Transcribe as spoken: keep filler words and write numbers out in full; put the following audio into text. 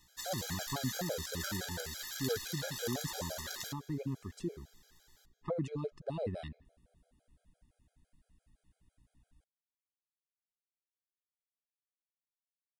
For two. How would you like to die then?